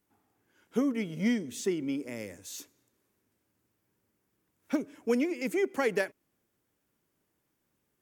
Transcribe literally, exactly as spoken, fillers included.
Who do you see me as? Who, when you, if you prayed that,